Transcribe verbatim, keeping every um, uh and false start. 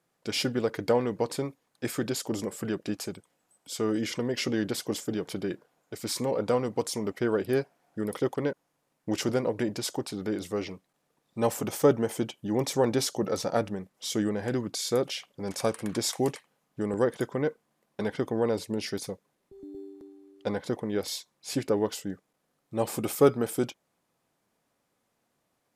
there should be like a download button if your Discord is not fully updated. So you should make sure that your Discord is fully up to date. If it's not, a download button will appear right here. You want to click on it, which will then update Discord to the latest version. Now for the third method, you want to run Discord as an admin. So you want to head over to search and then type in Discord. You want to right click on it and then click on run as administrator. And then click on yes. See if that works for you. Now for the third method,